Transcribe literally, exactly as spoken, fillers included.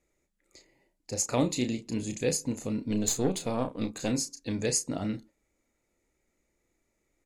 Das County liegt im Südwesten von Minnesota und grenzt im Westen an